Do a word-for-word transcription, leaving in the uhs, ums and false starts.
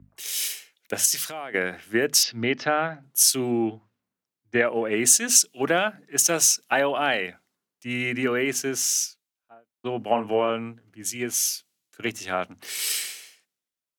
Das ist die Frage. Wird Meta zu der Oasis oder ist das I O I, die die Oasis halt so bauen wollen, wie sie es für richtig halten?